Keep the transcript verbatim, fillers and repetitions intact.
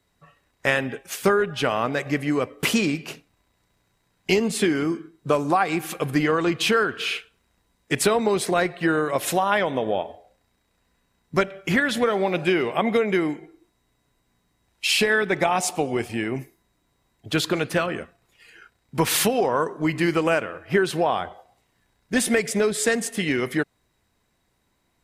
and Third John that give you a peek into the life of the early church. It's almost like you're a fly on the wall. But here's what I want to do. I'm going to share the gospel with you. I'm just going to tell you. Before we do the letter, here's why. This makes no sense to you if you're